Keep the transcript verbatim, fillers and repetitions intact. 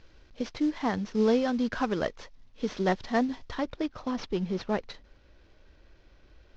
His two hands lay on the coverlet, his left hand tightly clasping his right.